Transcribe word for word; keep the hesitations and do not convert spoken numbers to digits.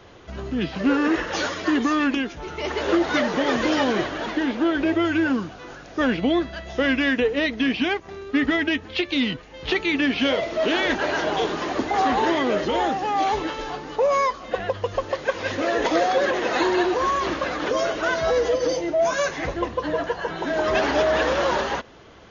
It's bird, hey birdie, you can come down. It's bird, birdie. First one, right there the egg dish up. You're going to chicky, chicky dish up. Yeah? It's bird, huh?